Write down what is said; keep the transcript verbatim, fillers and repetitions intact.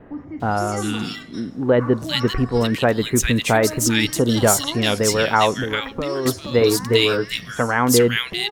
um, led the the people inside the troops inside to be sitting ducks. You know, they were out, they were exposed, they they were surrounded,